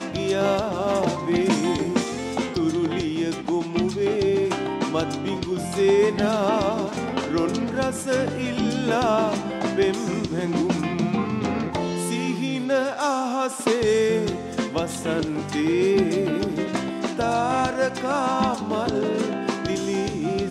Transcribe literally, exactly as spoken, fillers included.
ගියාවේ තුරුලිය ගොමුවේ මත් බිඟු සේනා රොන් රස ඉල්ලා පෙම් හැඟුම් සිහින අහසේ වසන්තේ තාරකා මල්